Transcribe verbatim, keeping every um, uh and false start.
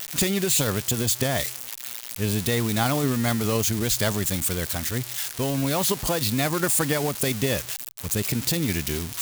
continue to serve it to this day. It is a day we not only remember those who risked everything for their country, but when we also pledge never to forget what they did, what they continue to do